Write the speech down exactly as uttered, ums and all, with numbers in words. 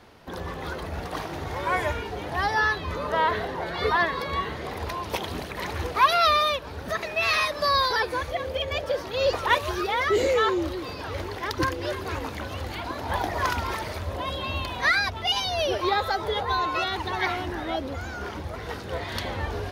Hej, Nemo! Co ty ty lecisz iść? A ja? Ja tam nie znam. Abi! Ja sam tylko oglądam wodę.